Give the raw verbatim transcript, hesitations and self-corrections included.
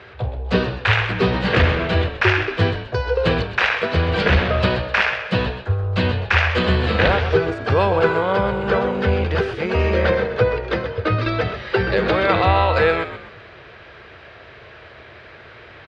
Nothing's going on, no need to fear, and we're all in